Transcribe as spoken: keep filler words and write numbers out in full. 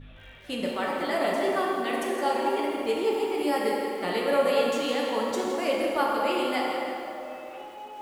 இந்த படத்துல ரஜினிகாந்த் நடிச்சிருக்காருன்னு எனக்கு தெரியவே தெரியாது. தலைவரோட என்ட்ரிய கொஞ்சம் கூட எதிர்பார்க்கவே இல்லை.